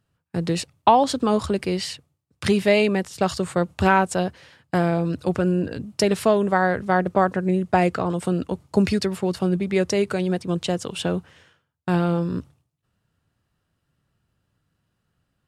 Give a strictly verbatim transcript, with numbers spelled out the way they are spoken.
Uh, dus als het mogelijk is, privé met het slachtoffer praten. Um, op een telefoon waar, waar de partner er niet bij kan. Of een computer bijvoorbeeld van de bibliotheek kan je met iemand chatten of zo. Um,